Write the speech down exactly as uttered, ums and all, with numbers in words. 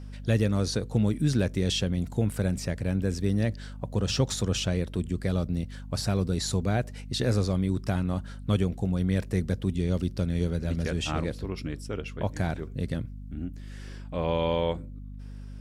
legyen az komoly üzleti esemény, konferenciák, rendezvények, akkor a sokszorosáért tudjuk eladni a szállodai szobát, és ez az, ami utána nagyon komoly mértékben tudja javítani a jövedelmezőséget. Háromszoros, négyszeres? Vagy akár, igen. Uh-huh. A